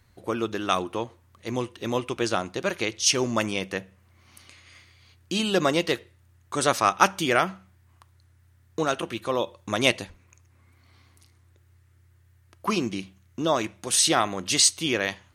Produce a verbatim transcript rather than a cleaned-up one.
quello dell'auto, è, molt- è molto pesante perché c'è un magnete. Il magnete cosa fa? Attira un altro piccolo magnete. Quindi noi possiamo gestire